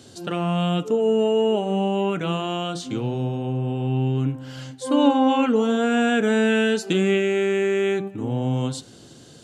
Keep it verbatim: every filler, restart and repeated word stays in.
Nuestra adoración, solo eres digno.